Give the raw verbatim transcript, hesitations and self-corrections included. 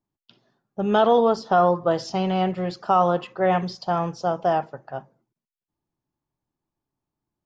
The medal was held by Saint Andrew's College, Grahamstown, South Africa.